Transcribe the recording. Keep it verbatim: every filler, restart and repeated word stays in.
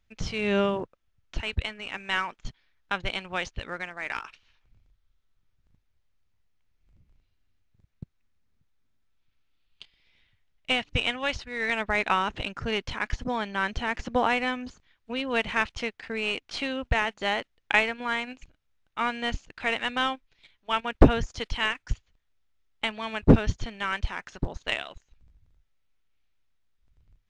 to type in the amount of the invoice that we're going to write off. If the invoice we were going to write off included taxable and non-taxable items, we would have to create two bad debt item lines on this credit memo. One would post to tax and one would post to non-taxable sales.